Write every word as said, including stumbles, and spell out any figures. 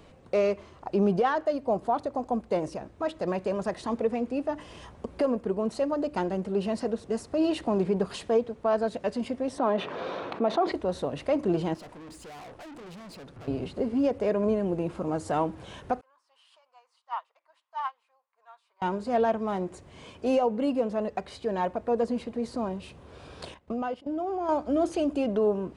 é, imediata e com força e com competência. Mas também temos a questão preventiva, que eu me pergunto sempre onde é que anda a inteligência do, desse país, com devido respeito para as, as instituições. Mas são situações que a inteligência comercial, a inteligência do país, devia ter o mínimo de informação para que não se chegue a esse estágio. É que o estágio que nós chegamos é alarmante e obriga-nos a, a questionar o papel das instituições. Mas num, num sentido